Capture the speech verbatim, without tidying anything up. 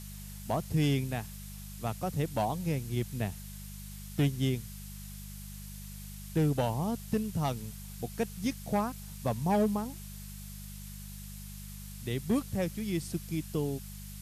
bỏ thuyền nè, và có thể bỏ nghề nghiệp nè. Tuy nhiên, từ bỏ tinh thần một cách dứt khoát và mau mắn để bước theo Chúa Giêsu Kitô